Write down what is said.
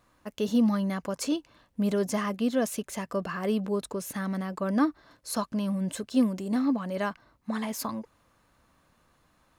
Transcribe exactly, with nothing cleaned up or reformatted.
केही महिनापछि मेरो जागिर र शिक्षाको भारी बोझको सामना गर्न सक्ने हुन्छु कि हुँदिनँ भनेर मलाई सङ्क